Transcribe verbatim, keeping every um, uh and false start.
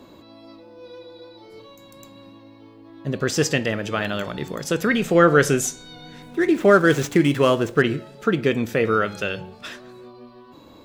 And the persistent damage by another one d four. So three d four versus three d four versus two d twelve is pretty pretty good in favor of the